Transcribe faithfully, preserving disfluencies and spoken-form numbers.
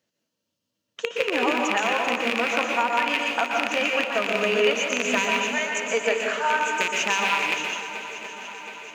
Keeping your hotels and commercial properties up to date with the latest design trends is a constant challenge.